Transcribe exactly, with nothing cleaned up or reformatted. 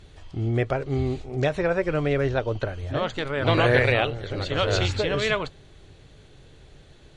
Me, par... me hace gracia que no me llevéis la contraria. ¿eh? No, es que es real. No, no, que es real. Es una si, no, si, si no me hubiera gustado...